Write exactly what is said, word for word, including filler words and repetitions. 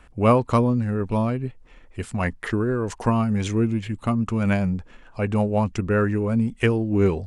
"Well, Cullen," he replied, "if my career of crime is really to come to an end, I don't want to bear you any ill will.